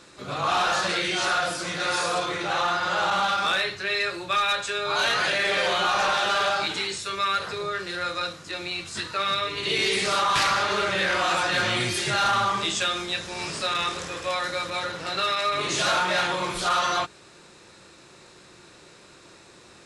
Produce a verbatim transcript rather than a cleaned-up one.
Maitreya uvacha iti samatur niravadyamipsitam nishamya pumsam pavarga vardhanam